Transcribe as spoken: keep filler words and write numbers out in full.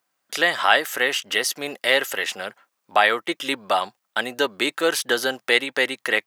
इतलें हाय fresh jasmine air freshener, Biotique लिप बाम आनी the bakers dozen peri peri crack